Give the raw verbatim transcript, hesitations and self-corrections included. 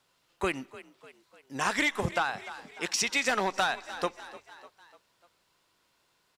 कोई नागरिक होता है, एक सिटीजन होता है, तो